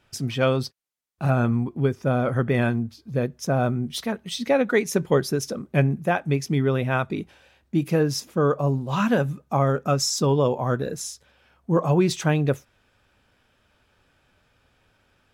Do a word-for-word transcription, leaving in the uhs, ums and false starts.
some shows um, with uh, her band that um, she's got, she's got a great support system. And that makes me really happy because for a lot of our uh, solo artists, we're always trying to